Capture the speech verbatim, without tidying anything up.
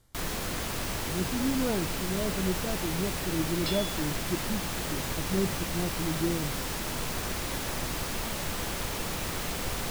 Я понимаю, что на этом этапе некоторые делегации скептически относятся к нашим идеям.